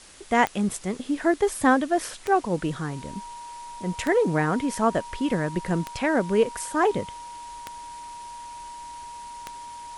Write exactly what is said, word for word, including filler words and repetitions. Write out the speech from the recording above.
That instant he heard the sound of a struggle behind him, and turning round he saw that Peter had become terribly excited.